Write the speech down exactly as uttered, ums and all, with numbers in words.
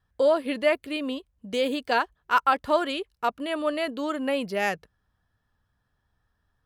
ओ हृदयकृमि, देहिका आ अठौरी अपने मोने दूर नहि जायत।